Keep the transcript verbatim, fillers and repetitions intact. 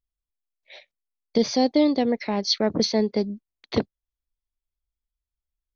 The Southern Democrats represented the